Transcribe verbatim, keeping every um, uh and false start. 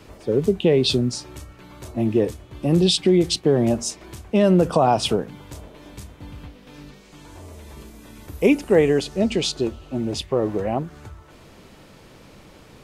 certifications, and get industry experience in the classroom. Eighth graders interested in this program